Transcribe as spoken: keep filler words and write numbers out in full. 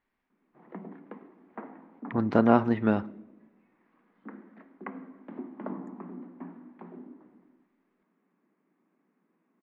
Und danach nicht mehr.